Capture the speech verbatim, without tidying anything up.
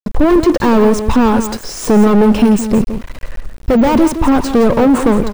appointed hours passed, Sir Norman Kingsley. But that is partly your own fault.